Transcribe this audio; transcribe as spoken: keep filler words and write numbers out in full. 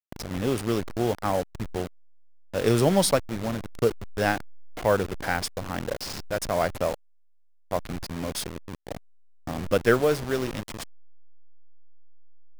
I mean, it was really cool how people, uh, it was almost like we wanted to put that part of the past behind us. That's how I felt talking to most of the people. Um, but there was really interesting